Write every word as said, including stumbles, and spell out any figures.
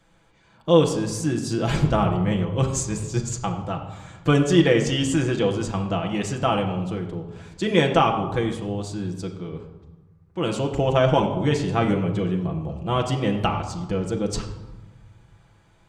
二十四支安打里面有二十支长打，本季累积四十九支长打，也是大联盟最多。今年大谷可以说是这个不能说脱胎换骨，因为其实他原本就已经蛮猛。那今年打击的这个